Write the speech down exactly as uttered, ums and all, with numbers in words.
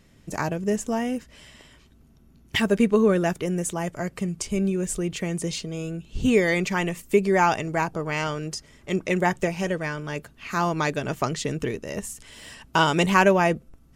out of this life, how the people who are left in this life are continuously transitioning here and trying to figure out and wrap around and, and wrap their head around, like, how am I going to function through this? Um, and how do I